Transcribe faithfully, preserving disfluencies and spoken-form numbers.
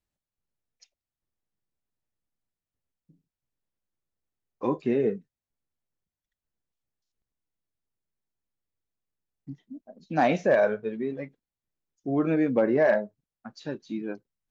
Okay. Nice है यार, फिर भी लाइक फूड में भी बढ़िया है, अच्छा चीज है।